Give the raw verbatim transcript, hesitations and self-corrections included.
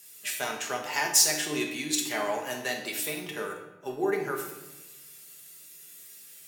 found Trump had sexually abused Carol and then defamed her, awarding her